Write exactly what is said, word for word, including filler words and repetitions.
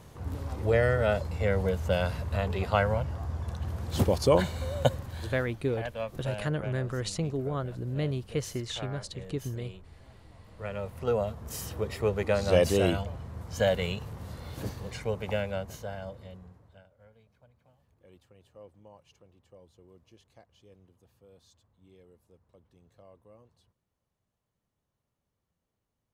We're uh, here with uh, Andy Hiron. Spot on. Very good, but I cannot remember a single one of the many kisses she must have given me. Renault Fluence, which will be going on sale. Z E, which will be going on sale in uh, early twenty twelve? Early twenty twelve, March twenty twelve, so we'll just catch the end of the first year of the plugged-in car grant.